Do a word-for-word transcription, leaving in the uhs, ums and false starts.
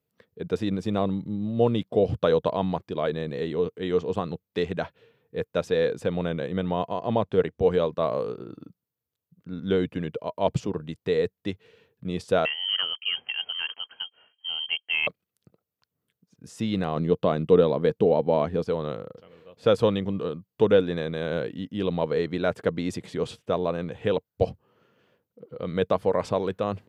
että siinä, siinä on moni kohta, jota ammattilainen ei, ei olisi osannut tehdä, että se semmoinen nimenomaan amatööripohjalta löytynyt absurditeetti niissä, siinä on jotain todella vetoavaa, ja se on, se, se on niin kuin todellinen ilmaveivi lätkäbiisiksi, jos tällainen helppo metafora sallitaan.